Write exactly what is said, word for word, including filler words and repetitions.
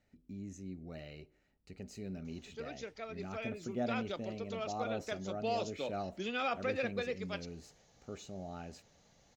easy way to consume them each day. Lui cercava di fare risultati, ha portato la squadra al terzo posto. Bisognava prendere quelle che facevano personalized